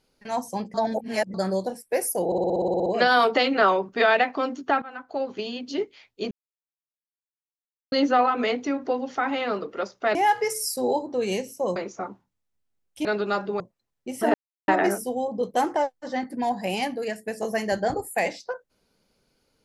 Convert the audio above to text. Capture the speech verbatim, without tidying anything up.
noção de que estão ajudando outras pessoas. Não, tem não. O pior é quando tu tava na Covid e no isolamento e o povo farreando, prosperando. É absurdo isso. Que... na doença. Isso é um absurdo. Tanta gente morrendo e as pessoas ainda dando festa.